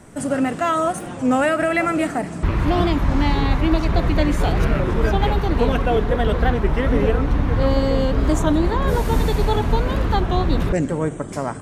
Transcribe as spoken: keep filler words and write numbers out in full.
Los supermercados, no veo problema en viajar. No, no, una prima que está hospitalizada. Solamente el ¿Cómo ha estado el tema de los trámites? ¿Qué le pidieron? Eh, de sanidad, los trámites que corresponden, están todos bien. Dentro voy por trabajo.